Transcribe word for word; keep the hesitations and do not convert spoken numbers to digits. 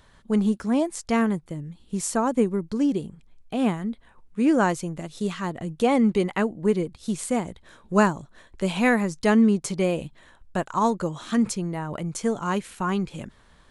When he glanced down at them, he saw they were bleeding, and, realizing that he had again been outwitted, he said, "Well, the hare has done me today, but I'll go hunting now until I find him."